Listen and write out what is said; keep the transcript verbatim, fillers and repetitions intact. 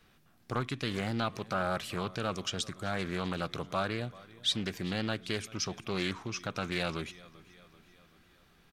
Πρόκειται για ένα από τα αρχαιότερα δοξαστικά ιδιόμελα τροπάρια, συντεθειμένα και στους οκτώ ήχους κατά διάδοχη.